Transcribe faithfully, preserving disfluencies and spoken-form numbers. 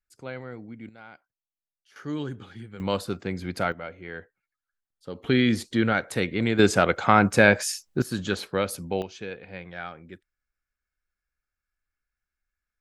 Disclaimer, we do not truly believe in most of the things we talk about here. So please do not take any of this out of context. This is just for us to bullshit, hang out, and get